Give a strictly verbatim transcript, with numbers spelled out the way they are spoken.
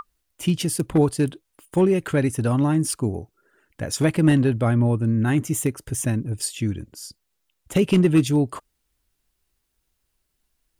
teacher-supported, fully accredited online school that's recommended by more than ninety-six percent of students. Take individual